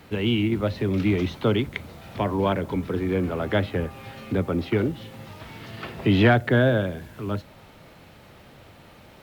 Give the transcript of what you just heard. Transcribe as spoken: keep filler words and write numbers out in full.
Ahir va ser un dia històric, parlo ara com president de la Caixa de Pensions, ja que les